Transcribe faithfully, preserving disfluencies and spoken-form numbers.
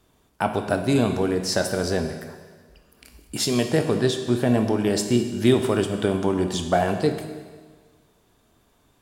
από τα δύο εμβόλια της AstraZeneca. Οι συμμετέχοντες που είχαν εμβολιαστεί δύο φορές με το εμβόλιο της BioNTech